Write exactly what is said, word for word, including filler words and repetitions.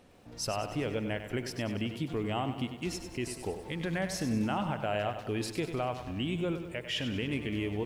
साथ ही अगर नेटफ्लिक्स ने अमेरिकी प्रोग्राम की इस किस्त को इंटरनेट से ना हटाया तो इसके खिलाफ लीगल एक्शन लेने के लिए वो